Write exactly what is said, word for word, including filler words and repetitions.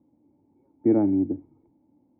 Пирамида.